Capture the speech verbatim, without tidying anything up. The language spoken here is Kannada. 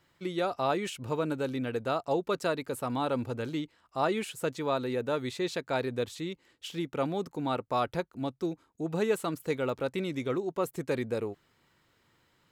ದಿಲ್ಲಿಯ ಆಯುಷ್ ಭವನದಲ್ಲಿ ನಡೆದ ಔಪಚಾರಿಕ ಸಮಾರಂಭದಲ್ಲಿ ಆಯುಷ್ ಸಚಿವಾಲಯದ ವಿಶೇಷ ಕಾರ್ಯದರ್ಶಿ ಶ್ರೀ ಪ್ರಮೋದ್ ಕುಮಾರ್ ಪಾಠಕ್ ಮತ್ತು ಉಭಯ ಸಂಸ್ಥೆಗಳ ಪ್ರತಿನಿಧಿಗಳು ಉಪಸ್ಥಿತರಿದ್ದರು.